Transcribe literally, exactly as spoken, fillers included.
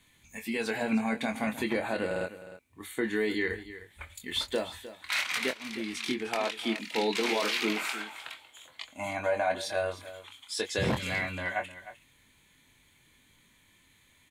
If you guys are having a hard time trying to figure out how to refrigerate your your stuff, I got one of these, keep it hot, keep them cold, they're waterproof. And right now I just have six eggs in there and they're